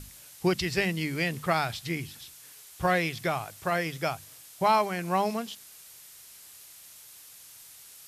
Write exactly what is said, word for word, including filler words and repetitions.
which is in you in Christ Jesus. Praise God. Praise God. While we're in Romans,